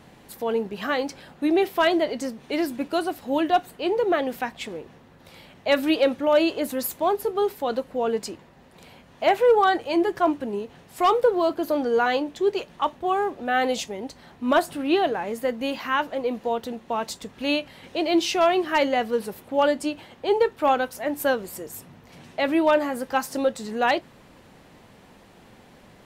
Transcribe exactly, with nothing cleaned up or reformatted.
falling behind, we may find that it is, it is because of hold-ups in the manufacturing. Every employee is responsible for the quality. Everyone in the company, from the workers on the line to the upper management, must realize that they have an important part to play in ensuring high levels of quality in their products and services. Everyone has a customer to delight.